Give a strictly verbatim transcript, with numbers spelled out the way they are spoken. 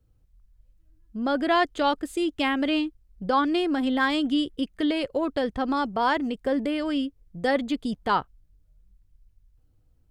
मगरा चौकसी कैमरें दौनें महिलाएं गी इक्कले होटल थमां बाह्‌र निकलदे होई दर्ज कीता।